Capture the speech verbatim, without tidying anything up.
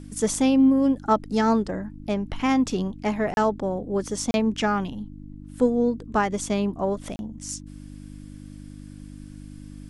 the same moon up yonder, and panting at her elbow was the same Johnny, fooled by the same old things.